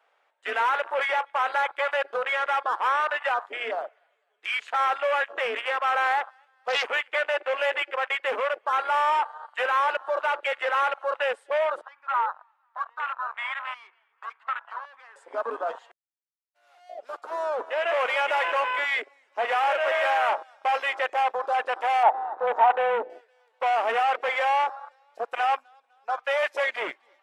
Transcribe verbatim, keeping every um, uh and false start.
जलालपुरिया पाला कहते दुनिया का महान जाफी है। ईशा आलो ढेरिया वाला है पई हुई कहते दुल्ले की कबड्डी ते हुण पाला जलालपुर का के जलालपुर के सोहण सिंह दा पुत्तर गुरवीर भी देखण जोग है। गबरू दा ढोरिया का चौकी हजार रुपया पाली चट्ठा बूटा चट्ठा तो साडे हजार रुपया सतनाम नवतेज सिंह जी